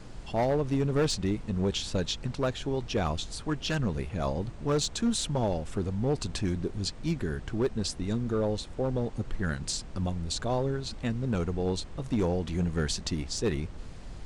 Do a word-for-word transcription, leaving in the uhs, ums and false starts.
hall of the university, in which such intellectual jousts were generally held, was too small for the multitude that was eager to witness the young girl's formal appearance among the scholars and the notables of the old university city.